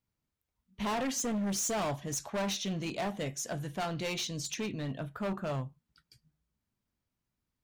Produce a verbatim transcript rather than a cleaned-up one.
Patterson herself has questioned the ethics of the Foundation's treatment of Coco.